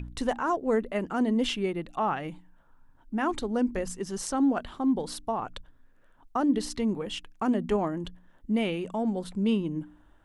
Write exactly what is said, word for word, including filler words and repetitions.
To the outward and uninitiated eye, Mount Olympus is a somewhat humble spot, undistinguished, unadorned, nay, almost mean.